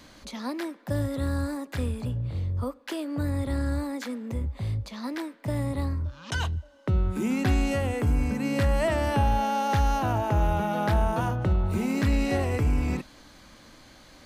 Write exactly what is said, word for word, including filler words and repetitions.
जान करा तेरी होके मरा जिंद जान करा हीरिए हीरिए हीरिए हीरिए